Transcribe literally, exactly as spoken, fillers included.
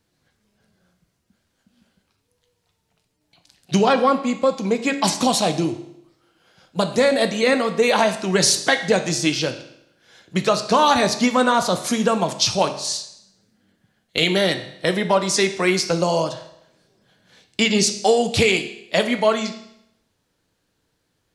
Do I want people to make it? Of course I do. But then at the end of the day, I have to respect their decision. Because God has given us a freedom of choice. Amen. Everybody say, praise the Lord. It is okay. Everybody